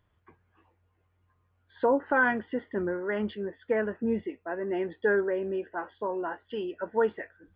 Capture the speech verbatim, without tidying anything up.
Soul-firing system of arranging the scale of music by the names do, re, mi, fa, sol, la, si are voice exercises.